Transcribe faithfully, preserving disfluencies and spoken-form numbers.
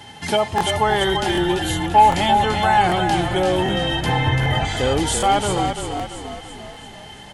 Couple square units, four hands around you go. Those saddles.